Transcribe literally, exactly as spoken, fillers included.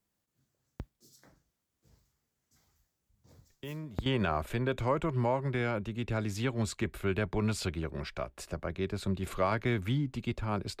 In Jena findet heute und morgen der Digitalisierungsgipfel der Bundesregierung statt. Dabei geht es um die Frage, wie digital ist